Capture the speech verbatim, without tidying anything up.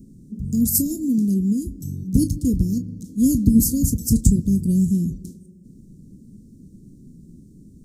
और सौर मंडल में बुध के बाद यह दूसरा सबसे छोटा ग्रह है।